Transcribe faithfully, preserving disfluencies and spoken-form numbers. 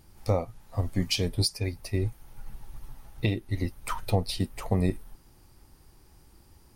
pas un budget d'austérité et il est tout entier tourné